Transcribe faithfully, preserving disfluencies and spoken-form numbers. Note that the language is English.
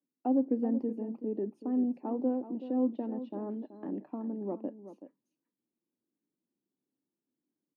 Other presenters included Simon Calder, Michelle Janachan, and Carmen Roberts.